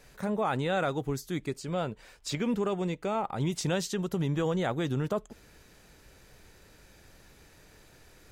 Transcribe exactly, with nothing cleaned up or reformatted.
한 거 아니야 라고 볼 수도 있겠지만 지금 돌아보니까 이미 지난 시즌부터 민병헌이 야구에 눈을 떴고